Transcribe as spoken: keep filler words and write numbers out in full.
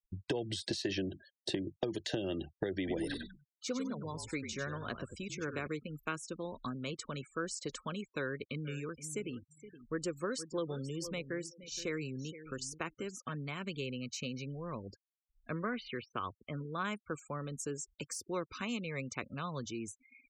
Dobbs' decision to overturn Roe v. Wade. Join the Wall Street Journal at the Future of Everything Festival on May twenty-first to twenty-third in New York City, where diverse global newsmakers share unique perspectives on navigating a changing world. Immerse yourself in live performances, explore pioneering technologies,